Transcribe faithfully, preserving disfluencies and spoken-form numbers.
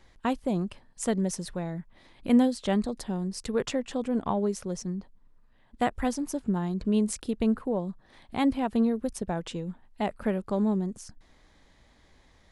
"I think," said Missus Ware, in those gentle tones to which her children always listened, "that presence of mind means keeping cool, and having your wits about you, at critical moments."